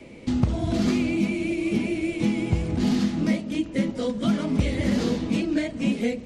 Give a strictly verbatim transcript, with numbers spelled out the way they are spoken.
Me quité todos los miedos y me dije